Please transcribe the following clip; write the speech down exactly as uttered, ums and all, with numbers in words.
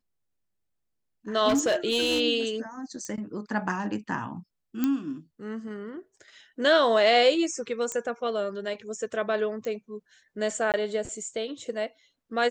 Nossa, Admiro também e bastante o ser o trabalho e tal. Hum. Uhum. Não, é isso que você está falando, né? Que você trabalhou um tempo nessa área de assistente, né? Mas